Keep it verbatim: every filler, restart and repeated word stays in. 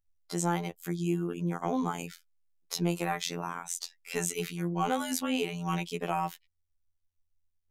design it for you in your own life to make it actually last. Because if you want to lose weight and you want to keep it off,